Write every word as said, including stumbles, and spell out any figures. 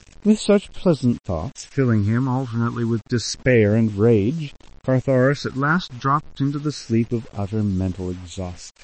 With such pleasant thoughts filling him alternately with despair and rage, Carthoris at last dropped into the sleep of utter mental exhaustion.